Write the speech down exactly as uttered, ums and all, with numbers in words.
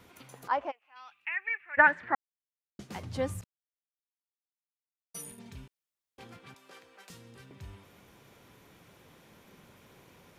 I can tell every product's price at just